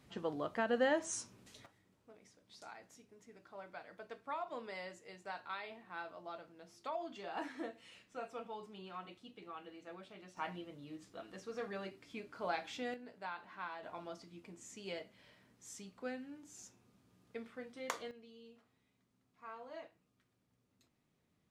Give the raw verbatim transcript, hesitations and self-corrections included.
of a look out of this. Let me switch sides so you can see the color better. But the problem is, is that I have a lot of nostalgia. So that's what holds me on to keeping on to these. I wish I just hadn't even used them. This was a really cute collection that had almost, if you can see it, sequins imprinted in the palette.